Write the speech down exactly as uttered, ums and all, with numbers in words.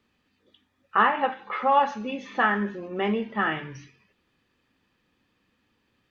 I have crossed these sands many times.